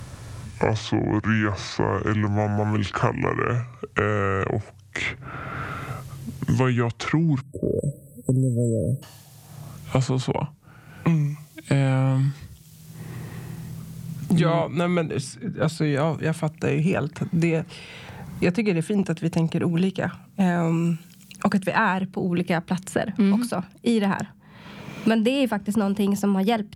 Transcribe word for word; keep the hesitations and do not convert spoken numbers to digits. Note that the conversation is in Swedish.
alltså resa eller vad man vill kalla det. Eh, och vad jag tror på. Eller vad jag... Alltså så. Mm. Eh, ja, mm. nej men alltså jag, jag fattar ju helt. Det, jag tycker det är fint att vi tänker olika. Eh, och att vi är på olika platser mm. också i det här. Men det är faktiskt någonting som har hjälpt